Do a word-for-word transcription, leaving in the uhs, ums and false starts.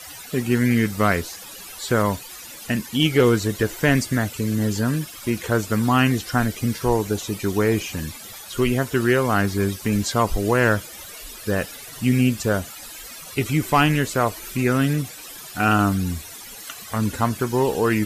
They're giving you advice. So, an ego is a defense mechanism because the mind is trying to control the situation. So what you have to realize is, being self-aware, that you need to, if you find yourself feeling um, uncomfortable, or you